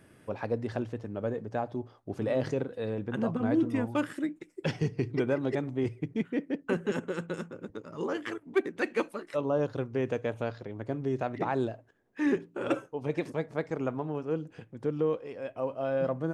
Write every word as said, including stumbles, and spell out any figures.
والحاجات دي خلفت المبادئ بتاعته، وفي مم. الاخر آه، البنت انا اقنعته بموت ان يا هو فخري. ده ده المكان بي الله يخرب بيتك يا فخري. الله يخرب بيتك يا فخري، المكان بيتع- بيتعلق. وفاكر فاكر, فاكر لما ماما بتقول بتقول له إيه، أو آه، ربنا